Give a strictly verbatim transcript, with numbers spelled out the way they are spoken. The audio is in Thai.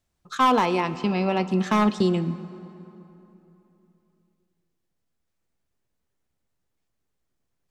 ข้าวหลายอย่างใช่ไหมเวลากินข้าวทีหนึ่ง